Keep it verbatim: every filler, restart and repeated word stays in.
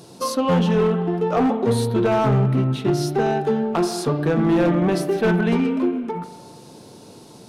Složil tam u studánky čisté a sokem je mistřevlík.